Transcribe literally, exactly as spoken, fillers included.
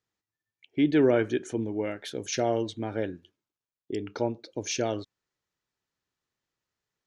He derived it from the works of Charles Marelles in Contes of Charles.